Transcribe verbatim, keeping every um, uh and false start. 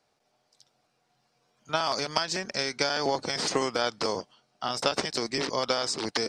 Now imagine a guy walking through that door and starting to give orders with a